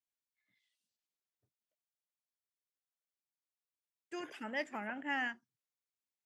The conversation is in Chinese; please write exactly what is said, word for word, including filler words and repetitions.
就躺在床上看。